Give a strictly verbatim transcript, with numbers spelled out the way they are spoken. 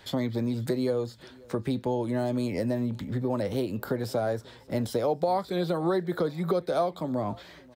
in these videos for people, you know what I mean? And then people want to hate and criticize and say, oh, boxing isn't rigged because you got the outcome wrong.